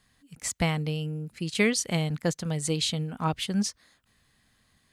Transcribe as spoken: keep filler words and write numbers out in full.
expanding features and customization options